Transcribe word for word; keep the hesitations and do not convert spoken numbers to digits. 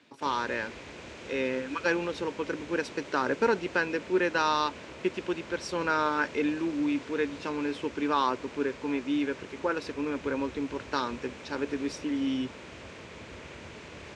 fare e magari uno se lo potrebbe pure aspettare, però dipende pure da che tipo di persona è lui, pure diciamo nel suo privato, pure come vive, perché quello secondo me pure è molto importante, cioè avete due stili